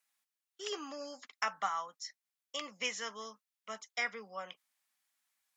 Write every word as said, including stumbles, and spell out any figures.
He moved about, invisible, but everyone.